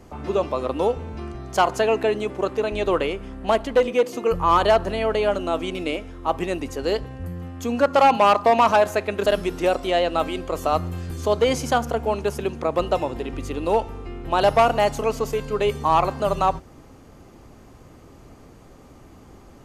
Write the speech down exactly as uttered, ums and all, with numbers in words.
അത്ഭുതം പകർന്നു. ചർച്ചകൾ കഴിഞ്ഞ് പുറത്തിറങ്ങിയതോടെ മറ്റ് ഡെലിഗേറ്റ്സുകൾ ആരാധനയോടെയാണ് നവീനിനെ അഭിനന്ദിച്ചത്. ചുങ്കത്തറ മാർത്തോമ ഹയർ സെക്കൻഡറി തരം വിദ്യാർത്ഥിയായ നവീൻ പ്രസാദ് സ്വദേശി ശാസ്ത്ര കോൺഗ്രസിലും പ്രബന്ധം അവതരിപ്പിച്ചിരുന്നു. മലബാർ നാച്ചുറൽ സൊസൈറ്റിയുടെ ആറളത്ത് നടന്ന